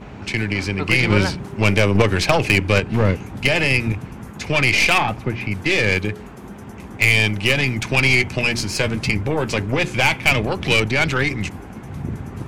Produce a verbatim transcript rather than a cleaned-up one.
opportunities in the game is when Devin Booker's healthy, but right. getting twenty shots, which he did, and getting twenty-eight points and seventeen boards, like with that kind of workload, DeAndre Ayton's